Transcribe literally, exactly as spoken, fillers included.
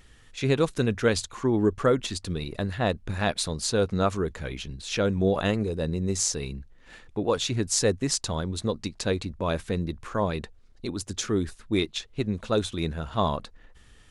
She had often addressed cruel reproaches to me and had, perhaps on certain other occasions, shown more anger than in this scene. But what she had said this time was not dictated by offended pride. It was the truth which, hidden closely in her heart,